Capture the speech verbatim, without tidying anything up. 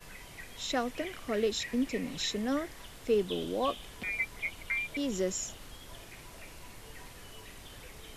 Shelton College International, Faber Walk, Ezes.